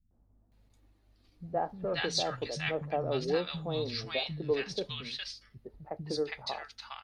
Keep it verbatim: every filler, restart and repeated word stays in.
That circus acrobat must have a well-trained vestibular system, the spectator taut.